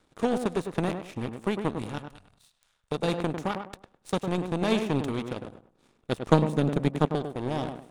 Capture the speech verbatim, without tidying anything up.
course of this connection it frequently happens that they contract such an inclination to each other as prompts them to be coupled for life.